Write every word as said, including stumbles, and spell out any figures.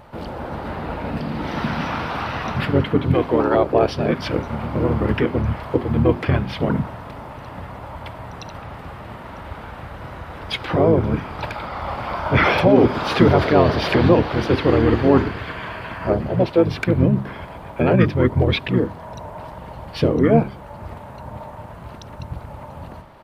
I forgot to put the milk order out last night, so I'm going to get one, open the milk can this morning. It's probably, I hope it's two and a half gallons of skim milk, because that's what I would have ordered. I'm almost out of skim milk, and I need to make more skyr. So yeah.